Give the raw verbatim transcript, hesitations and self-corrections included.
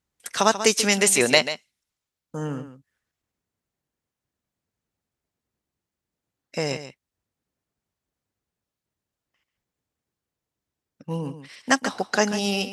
変わった一面ですよね。うん。ええ。うん。なんか他に